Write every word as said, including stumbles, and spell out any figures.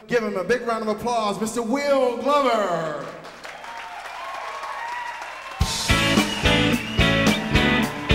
Give him a big round of applause, Mister Will Glover.